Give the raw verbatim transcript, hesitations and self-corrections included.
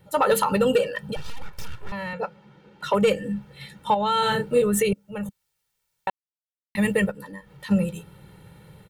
เจ้าบ่าวเจ้าสาวไม่ต้องเด่นอะอยากมาแบบเขาเด่นเพราะว่าไม่รู้สิมันให้มันเป็นแบบนั้นอะทำไงดี